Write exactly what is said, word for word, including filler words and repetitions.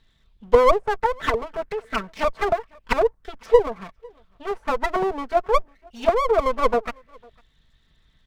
ବୟସଟା ଖାଲି ଗୋଟେ ସଂଖ୍ୟା ଛଡା ଆଉ କିଛି ନୁହେଁ। ମୁଁ ସବୁବେଳେ ନିଜକୁ ୟଙ୍ଗ ଅନୁଭବ କରେ।